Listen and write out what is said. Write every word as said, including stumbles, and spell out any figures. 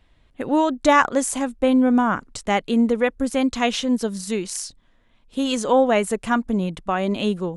It will doubtless have been remarked that in the representations of Zeus, he is always accompanied by an eagle.